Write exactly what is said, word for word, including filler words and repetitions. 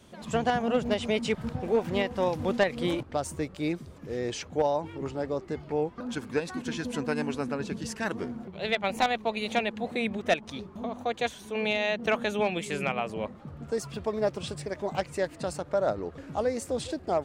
Sprzątałem różne śmieci, głównie to butelki, plastyki, yy, szkło różnego typu. Czy w Gdańsku w czasie sprzątania można znaleźć jakieś skarby? Wie pan, same pogniecione puchy i butelki, Cho- chociaż w sumie trochę złomu się znalazło. To jest, przypomina troszeczkę taką akcję jak w czasach P R L u, ale jest to szczytna